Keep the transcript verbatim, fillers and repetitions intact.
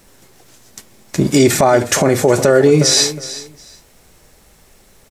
The E five twenty-four thirties.